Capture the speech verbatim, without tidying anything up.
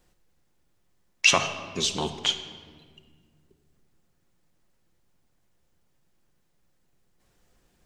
صح مظبوط.